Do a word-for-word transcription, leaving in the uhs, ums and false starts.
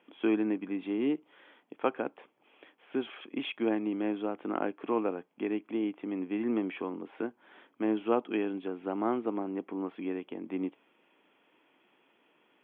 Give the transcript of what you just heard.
söylenebileceği, fakat sırf iş güvenliği mevzuatına aykırı olarak gerekli eğitimin verilmemiş olması, mevzuat uyarınca zaman zaman yapılması gereken denit